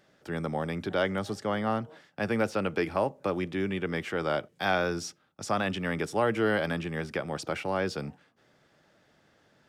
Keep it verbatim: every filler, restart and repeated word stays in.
three in the morning to diagnose what's going on. I think that's done a big help, but we do need to make sure that as Asana engineering gets larger and engineers get more specialized and